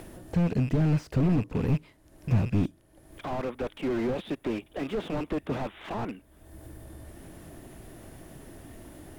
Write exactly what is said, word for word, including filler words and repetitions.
Third, Indiana's Kalimapuri, Nabi. Out of that curiosity and just wanted to have fun.